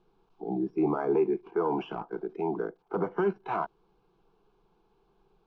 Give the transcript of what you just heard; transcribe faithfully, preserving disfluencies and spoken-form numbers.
when you see my latest film, Shaka the Tingler. For the first time,